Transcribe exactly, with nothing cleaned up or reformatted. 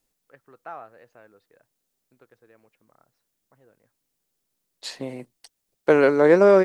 explotaba esa velocidad. Siento que sería mucho más, más idóneo. Sí, pero lo, yo lo veo